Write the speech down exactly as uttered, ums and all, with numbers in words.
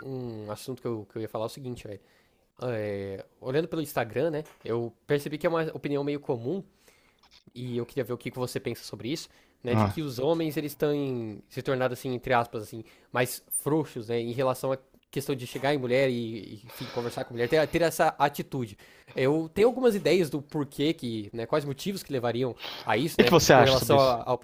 um assunto que eu, que eu ia falar é o seguinte, velho. É, olhando pelo Instagram, né, eu percebi que é uma opinião meio comum, e eu queria ver o que você pensa sobre isso, né, ah. de que os homens, eles estão se tornando, assim, entre aspas, assim, mais frouxos, né, em relação a questão de chegar em mulher e, e enfim, conversar com mulher, ter, ter essa atitude. Eu tenho algumas ideias do porquê, que, né, quais motivos que levariam a isso, né, o que você acha sobre isso? Ao,